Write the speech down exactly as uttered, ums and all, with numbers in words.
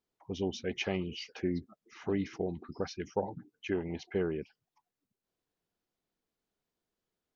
was also changed to free-form progressive rock during this period.